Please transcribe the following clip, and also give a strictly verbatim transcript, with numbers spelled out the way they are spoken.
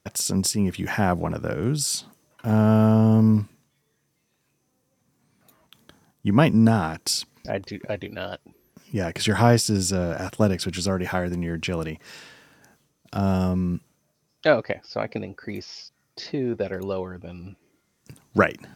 and seeing if you have one of those. Um, you might not. I do. I do not. Yeah, because your highest is uh, athletics, which is already higher than your agility. Um. Oh, okay. So I can increase two that are lower than. Right.